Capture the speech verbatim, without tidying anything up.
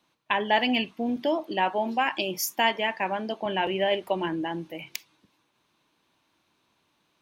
Al dar en el punto, la bomba estalla acabando con la vida del comandante.